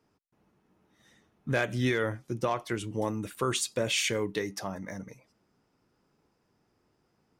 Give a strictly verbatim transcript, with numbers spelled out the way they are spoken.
That year, The Doctors won the first Best Show Daytime Emmy.